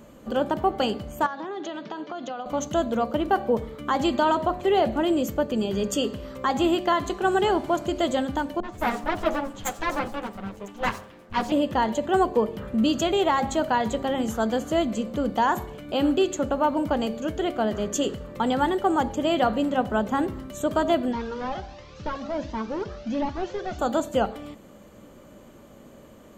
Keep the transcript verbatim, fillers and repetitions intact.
रुद्रताप साधारण जनता जलकष्ट दूर करने को आज दल पक्षर एभली निष्पत्ति नि आज यह कार्यक्रम में उपस्थित जनता को छता बंटन कर आज यह कार्यक्रम को बीजेडी राज्य कार्यकारिणी सदस्य जीतू दास एमडी छोट बाबू नेतृत्व में कर रवींद्र प्रधान सुखदेव नानवार शंभु साहू जिला परिषद सदस्य